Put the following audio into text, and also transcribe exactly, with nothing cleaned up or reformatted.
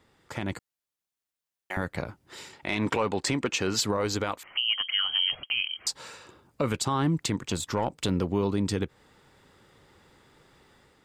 volcanic America, and global temperatures rose about four degrees. Over time, temperatures dropped and the world entered a